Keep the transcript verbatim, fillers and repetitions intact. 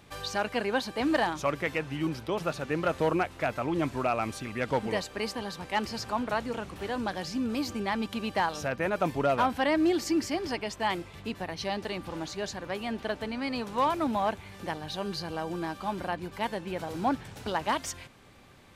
Sort que arriba setembre. Sort que aquest dilluns dos de setembre torna Catalunya en plural amb Sílvia Coppola. Després de les vacances, Com Ràdio recupera el magazín més dinàmic i vital. Setena temporada. En farem mil cinc-cents aquest any. I per això entre informació, servei, entreteniment i bon humor de les onze a la una a Com Ràdio cada dia del món, plegats